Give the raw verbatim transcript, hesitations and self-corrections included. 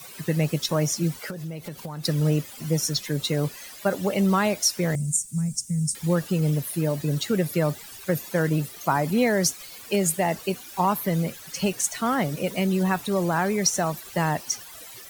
you could make a choice. You could make a quantum leap. This is true too. But in my experience, my experience working in the field, the intuitive field for thirty-five years, is that it often takes time. It, and you have to allow yourself that